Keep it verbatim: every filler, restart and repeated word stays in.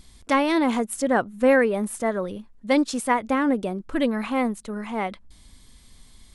Diana had stood up very unsteadily. Then she sat down again, putting her hands to her head.